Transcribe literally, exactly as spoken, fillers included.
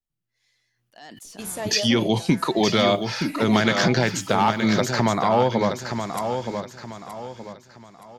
oder äh, meine Krankheitsdaten, das kann man auch, aber das kann man auch, aber das kann man auch, aber das kann man auch.